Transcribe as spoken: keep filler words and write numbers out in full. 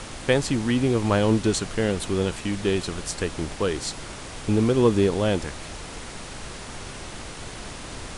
Fancy reading of my own disappearance within a few days of its taking place, in the middle of the Atlantic.